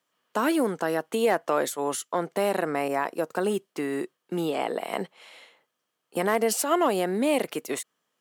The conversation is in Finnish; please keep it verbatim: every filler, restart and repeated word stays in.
Tajunta ja tietoisuus on termejä, jotka liittyy mieleen. Ja näiden sanojen merkitys